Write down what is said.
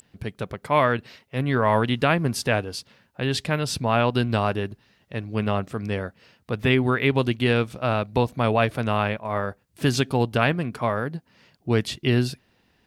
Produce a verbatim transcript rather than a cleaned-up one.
picked up a card, and you're already diamond status. I just kind of smiled and nodded and went on from there. But they were able to give uh, both my wife and I our physical diamond card, which is